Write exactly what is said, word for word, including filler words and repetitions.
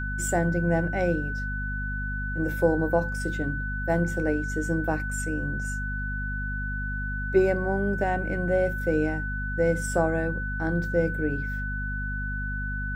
sending them aid in the form of oxygen, ventilators and vaccines. Be among them in their fear, their sorrow and their grief.